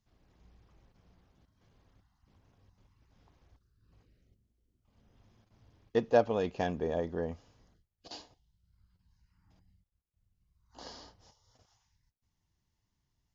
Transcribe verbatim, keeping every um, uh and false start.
It definitely can be. I agree.